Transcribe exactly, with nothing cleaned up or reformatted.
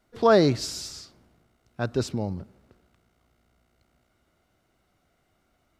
place at this moment.